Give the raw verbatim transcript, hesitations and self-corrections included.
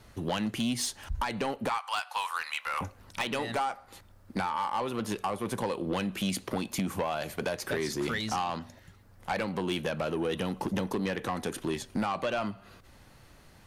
One Piece. I don't got Black Clover in me, bro. I don't Man. got. Nah, I was about to. I was about to call it One Piece point two five, but that's crazy. That's crazy. Um, I don't believe that, by the way. Don't don't clip me out of context, please. Nah, but um,